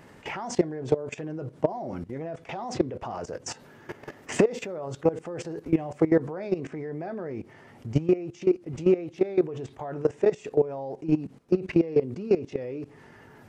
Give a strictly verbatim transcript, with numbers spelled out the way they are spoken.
calcium reabsorption in the bone. You're going to have calcium deposits. Fish oil is good for, you know, for your brain, for your memory. D H A, which is part of the fish oil, E P A and D H A,